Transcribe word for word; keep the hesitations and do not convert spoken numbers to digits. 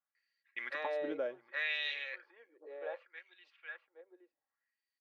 Tem muita é, possibilidade. É, o Flash mesmo, eles... Flash mesmo, eles...